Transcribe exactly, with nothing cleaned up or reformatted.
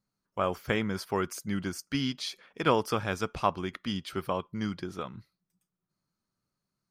While famous for its nudist beach, it also has a public beach without nudism.